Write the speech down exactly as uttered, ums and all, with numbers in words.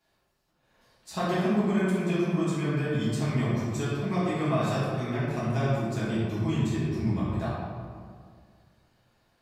차기 한국은행 총재로 지명된 이창용 국제통화기금 아시아태평양 담당 국장이 누구인지 궁금합니다.